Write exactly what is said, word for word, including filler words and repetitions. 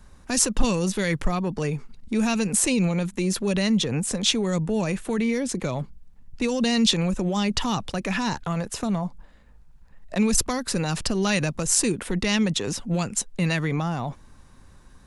I suppose, very probably, you haven't seen one of these wood engines since you were a boy forty years ago. The old engine with a wide top like a hat on its funnel, and with sparks enough to light up a suit for damages once in every mile.